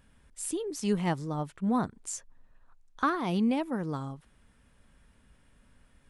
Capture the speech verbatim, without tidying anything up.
Seems you have loved once. I never love.